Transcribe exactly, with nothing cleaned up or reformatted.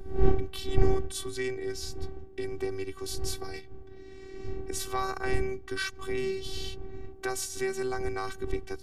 im Kino zu sehen ist, in Der Medikus zwei. Es war ein Gespräch, das sehr, sehr lange nachgewirkt hat.